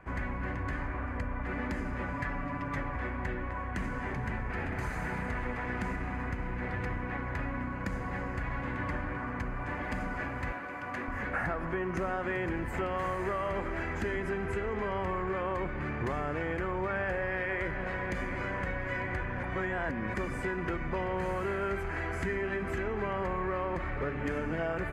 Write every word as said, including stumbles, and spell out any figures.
I've been driving in sorrow, chasing tomorrow, running away. But I'm crossing the borders, stealing tomorrow, but you're not